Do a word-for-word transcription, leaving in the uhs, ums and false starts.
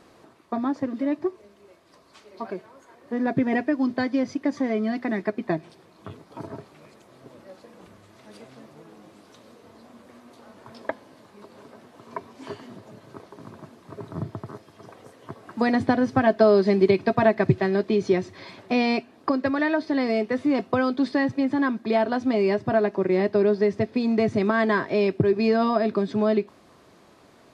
¿Vamos a hacer un directo? Ok. Entonces, la primera pregunta, Jessica Cedeño, de Canal Capital. Buenas tardes para todos, en directo para Capital Noticias. Eh, contémosle a los televidentes si de pronto ustedes piensan ampliar las medidas para la corrida de toros de este fin de semana, eh, prohibido el consumo de licor.